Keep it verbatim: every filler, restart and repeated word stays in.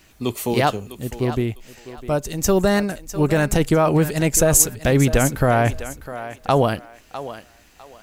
Look forward yep, to it. It will, yep, be. it will be. But until then, until we're going to take you out with I N X S, Baby Don't Cry. I won't. I won't.